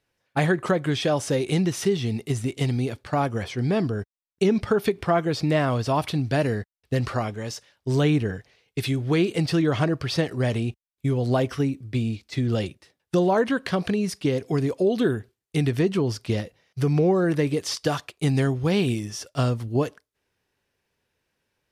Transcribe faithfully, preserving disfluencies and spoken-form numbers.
I heard Craig Groeschel say, indecision is the enemy of progress. Remember, imperfect progress now is often better than progress later. If you wait until you're one hundred percent ready, you will likely be too late. The larger companies get, or the older individuals get, the more they get stuck in their ways of what